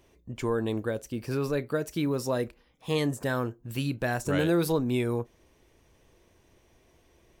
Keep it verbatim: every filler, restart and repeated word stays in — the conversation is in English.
Jordan and Gretzky, because it was like Gretzky was like hands down the best, and right. then there was Lemieux.